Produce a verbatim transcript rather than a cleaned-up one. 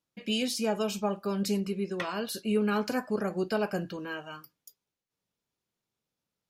pis hi ha dos balcons individuals i un altre corregut a la cantonada.